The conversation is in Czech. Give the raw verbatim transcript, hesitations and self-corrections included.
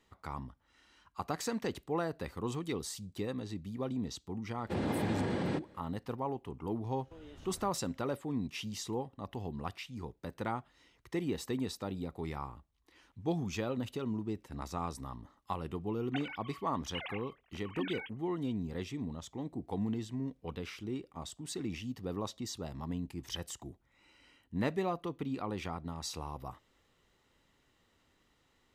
a kam. A tak jsem teď po létech rozhodil sítě mezi bývalými spolužáky na Facebooku a netrvalo to dlouho. Dostal jsem telefonní číslo na toho mladšího Petra, který je stejně starý jako já. Bohužel nechtěl mluvit na záznam, ale dovolil mi, abych vám řekl, že v době uvolnění režimu na sklonku komunismu odešli a zkusili žít ve vlasti své maminky v Řecku. Nebyla to prý ale žádná sláva.